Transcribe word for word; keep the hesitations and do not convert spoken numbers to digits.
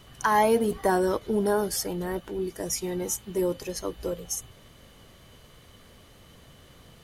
Ha editado una docena de publicaciones de otros autores.